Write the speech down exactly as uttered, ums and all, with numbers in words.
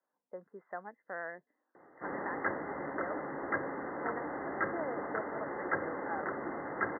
Thank you so much for coming back to the video. And I wanted to give a little preview of